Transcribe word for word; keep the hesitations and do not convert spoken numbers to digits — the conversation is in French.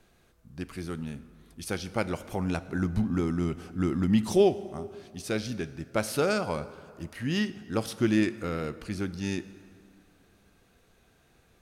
des prisonniers. Il ne s'agit pas de leur prendre la, le, le, le, le, le micro, hein. Il s'agit d'être des passeurs, et puis, lorsque les euh, prisonniers